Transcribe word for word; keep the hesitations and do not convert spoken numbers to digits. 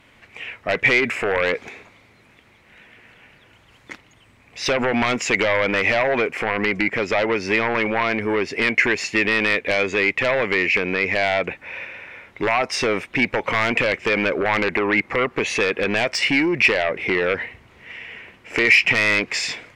or I paid for it several months ago, and they held it for me because I was the only one who was interested in it as a television. They had lots of people contact them that wanted to repurpose it, and that's huge out here. Fish tanks,